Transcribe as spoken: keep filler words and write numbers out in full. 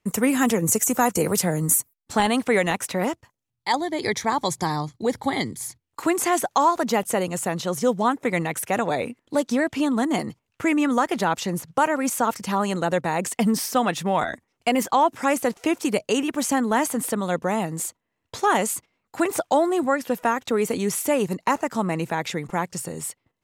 three sixty-five day returns. Planning for your next trip? Elevate your travel style with Quince. Quince has all the jet-setting essentials you'll want for your next getaway, like European linen, premium luggage options, buttery soft Italian leather bags, and so much more. And is all priced at fifty to eighty percent less than similar brands. Plus, Quince only works with factories that use safe and ethical manufacturing practices.